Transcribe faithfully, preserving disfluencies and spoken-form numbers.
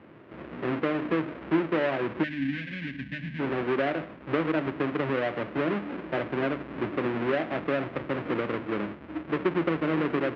Entonces, junto al plan invierno, lo que se hace es inaugurar dos grandes centros de evacuación para generar disponibilidad a todas las personas que lo requieren. Después se trata de la